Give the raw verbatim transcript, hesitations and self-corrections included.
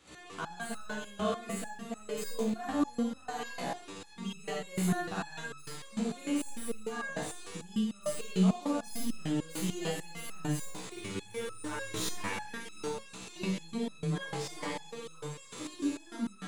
Pasando de Santa y Cumba, vida de malvados, mujeres cegadas, niños que no conocían los días de descanso. El mal sádico, el mal sádico, el mal